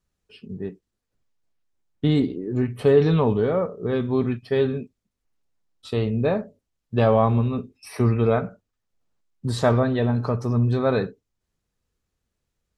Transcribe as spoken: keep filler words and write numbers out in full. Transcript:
Şimdi bir ritüelin oluyor ve bu ritüelin şeyinde devamını sürdüren dışarıdan gelen katılımcılar